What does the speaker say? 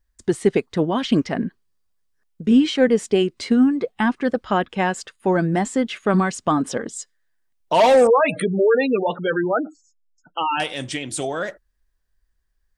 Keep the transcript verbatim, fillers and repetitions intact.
specific to Washington. Be sure to stay tuned after the podcast for a message from our sponsors. All right, good morning and welcome everyone. I am James Orr.